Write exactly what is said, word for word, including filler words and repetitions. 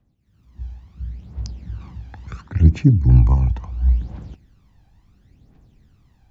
включи бумбарду.